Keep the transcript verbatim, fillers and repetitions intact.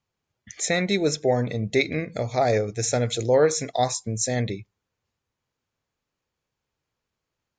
Sandy was born in Dayton, Ohio, the son of Dolores and Austin Sandy.